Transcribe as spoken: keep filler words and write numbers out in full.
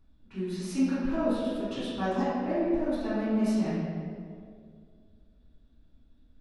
lose a single post, for just by that very post I may miss him.